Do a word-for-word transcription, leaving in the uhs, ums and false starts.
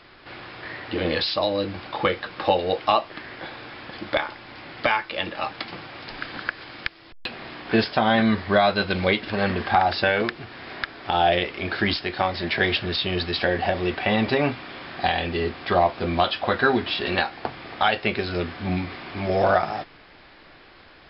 Doing a solid, quick pull up, and back, back and up. This time, rather than wait for them to pass out, I increased the concentration as soon as they started heavily panting, and it dropped them much quicker, which I think is a more uh,